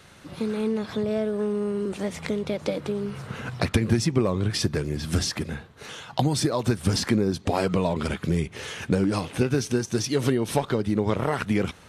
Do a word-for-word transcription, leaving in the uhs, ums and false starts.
En eindig leer om wiskunde te doen. Ek dink dis die belangrikste ding is wiskunde. Almal sê altyd wiskunde is baie belangrik, nê. Nee. Nou ja, dit is dis dis een van jou vakke wat jy nog reg deur